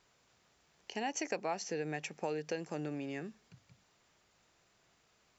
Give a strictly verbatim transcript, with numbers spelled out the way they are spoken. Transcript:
Can I Take A Bus to The Metropolitan Condominium